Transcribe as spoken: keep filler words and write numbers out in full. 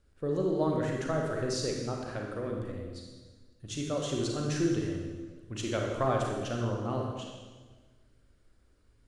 For a little longer she tried for his sake not to have growing pains, and she felt she was untrue to him when she got a prize for general knowledge.